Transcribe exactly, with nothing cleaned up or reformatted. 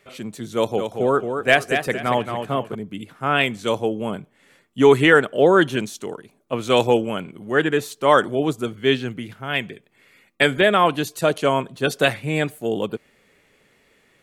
to Zoho Corp. That's the technology company behind Zoho One. You'll hear an origin story of Zoho One. Where did it start? What was the vision behind it? And then I'll just touch on just a handful of the